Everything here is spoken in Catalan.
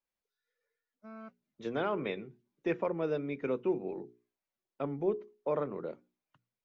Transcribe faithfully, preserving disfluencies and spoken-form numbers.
Generalment té forma de microtúbul, embut o ranura.